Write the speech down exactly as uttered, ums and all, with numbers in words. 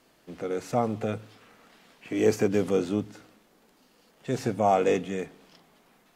interesantă și este de văzut ce se va alege